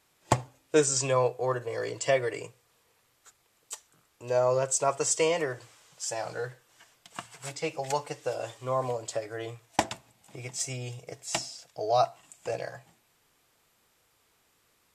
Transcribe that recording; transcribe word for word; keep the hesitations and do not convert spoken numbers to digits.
This is no ordinary integrity. No, that's not the standard sounder. If we take a look at the normal integrity, you can see it's a lot thinner.